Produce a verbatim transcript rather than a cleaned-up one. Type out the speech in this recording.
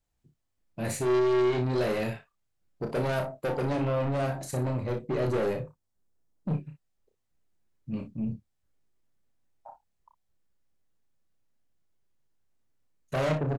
Masih inilah ya. Pokoknya pokoknya maunya seneng happy aja ya. Mm-mm. Saya